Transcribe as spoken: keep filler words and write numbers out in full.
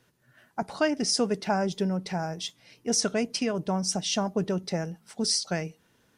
Après le sauvetage d'un otage, il se retire dans sa chambre d'hôtel, frustré.